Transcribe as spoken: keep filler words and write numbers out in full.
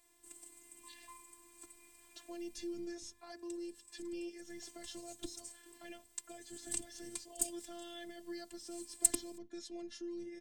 twenty-two in this, I believe, to me, is a special episode. I know, guys are saying I say this all the time, every episode's special, but this one truly is.